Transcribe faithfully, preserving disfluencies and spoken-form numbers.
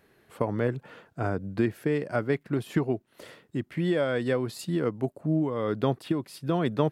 formelle euh, d'effet avec le sureau. Et puis, euh, il y a aussi euh, beaucoup euh, d'antioxydants et d'antioxydants